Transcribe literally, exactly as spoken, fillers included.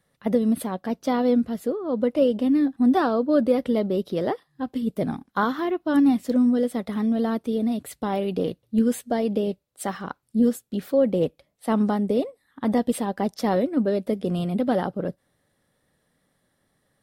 අද මෙම සාකච්ඡාවෙන් පසු ඔබට ඒ ගැන හොඳ අවබෝධයක් ලැබෙයි කියලා අපි හිතනවා. ආහාර පාන ඇසුරුම් වල සටහන් වෙලා තියෙන expiry date, use by date සහ use before date සම්බන්ධයෙන් අද අපි සාකච්ඡාවෙන් ඔබ වෙත ගෙනෙන්නට බලාපොරොත්තු